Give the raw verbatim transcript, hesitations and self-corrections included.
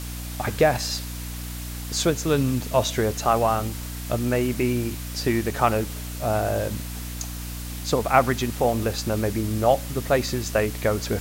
I guess Switzerland, Austria, Taiwan are maybe, to the kind of uh, sort of average informed listener, maybe not the places they'd go to